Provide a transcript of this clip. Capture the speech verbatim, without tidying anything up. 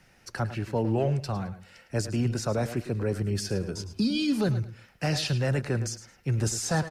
country for a long time has been the South African Revenue Service. Even as shenanigans in the S A P